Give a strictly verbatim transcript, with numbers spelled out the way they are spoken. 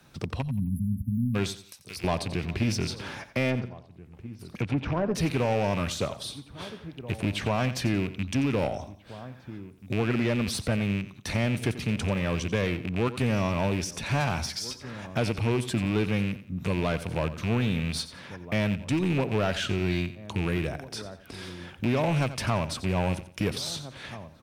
The problem is there's lots of different pieces. And if we try to take it all on ourselves, if we try to do it all, we're going to be end up spending ten, fifteen, twenty hours a day working on all these tasks as opposed to living the life of our dreams and doing what we're actually great at. We all have talents. We all have gifts.